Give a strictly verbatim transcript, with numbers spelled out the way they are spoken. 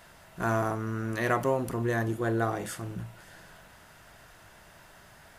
um, era proprio un problema di quell'iPhone.